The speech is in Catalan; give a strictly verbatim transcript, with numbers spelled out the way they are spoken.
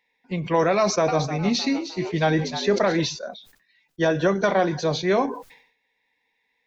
Inclourà les dates d'inici i finalització previstes, i el lloc de realització